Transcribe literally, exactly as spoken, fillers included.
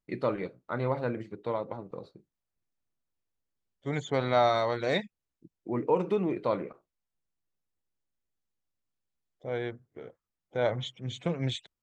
ايطاليا انهي واحده اللي مش بتطل على البحر المتوسط؟ تونس ولا ولا ايه؟ والاردن وايطاليا. طيب. لا، مش مش تون- مش